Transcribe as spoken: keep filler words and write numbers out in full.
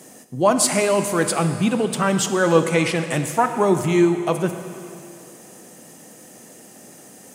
once hailed for its unbeatable Times Square location and front row view of the